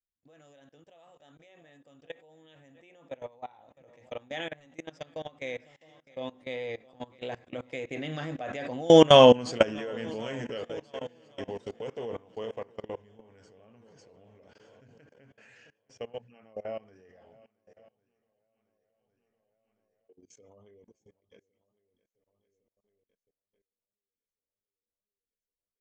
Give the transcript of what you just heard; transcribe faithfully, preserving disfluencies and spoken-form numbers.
Bueno, durante un trabajo también me encontré con un argentino, pero wow, pero que colombianos y argentinos son como que, como que, como que las- los que tienen más empatía con uno, uno se la lleva bien con ellos y toda la cosa. Y por supuesto, bueno, no puede faltar los mismos venezolanos que somos, la- somos una novedad donde llegamos. Y somos igual-